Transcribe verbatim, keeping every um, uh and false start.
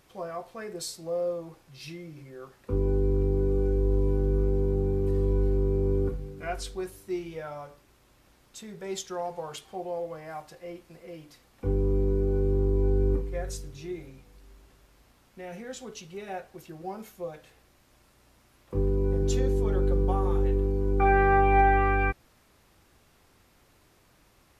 play. I'll play the slow G here. That's with the uh, two bass drawbars pulled all the way out to eight and eight. Okay, that's the G. Now here's what you get with your one foot and two foot are combined.